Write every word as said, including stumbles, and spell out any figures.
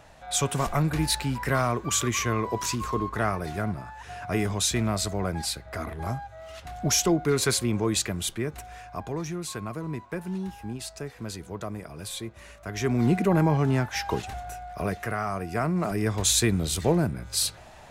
Sotva anglický král uslyšel o příchodu krále Jana a jeho syna zvolence Karla, ustoupil se svým vojskem zpět a položil se na velmi pevných místech mezi vodami a lesy, takže mu nikdo nemohl nějak škodit. Ale král Jan a jeho syn zvolenec